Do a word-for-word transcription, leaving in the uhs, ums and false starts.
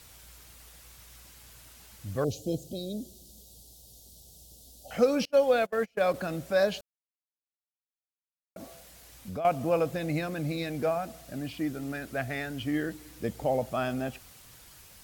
Verse fifteen. Whosoever shall confess God dwelleth in him and he in God. Let me see the, the hands here that qualify in that.